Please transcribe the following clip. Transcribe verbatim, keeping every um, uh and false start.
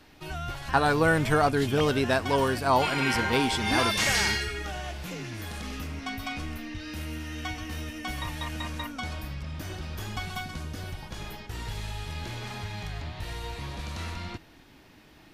Had I learned her other ability that lowers all enemies' evasion, that would have been great.